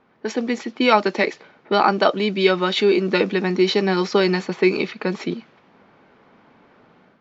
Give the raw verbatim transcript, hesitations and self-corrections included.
The simplicity of the text will undoubtedly be a virtue in the implementation and also in assessing efficacy.